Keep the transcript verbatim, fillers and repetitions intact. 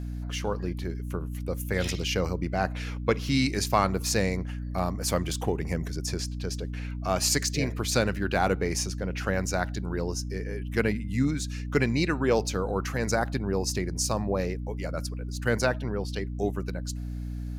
shortly to for, for the fans of the show. He'll be back, but he is fond of saying, um, so I'm just quoting him because it's his statistic, uh, sixteen percent of your database is going to transact in real estate, going to use, going to need a realtor or transact in real estate in some way. Oh yeah, that's what it is. Transact in real estate over the next